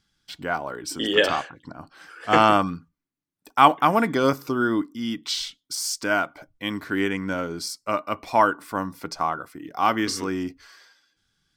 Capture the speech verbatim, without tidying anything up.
galleries is yeah. the topic now. Um, I, I want to go through each step in creating those uh, apart from photography. Obviously, mm-hmm.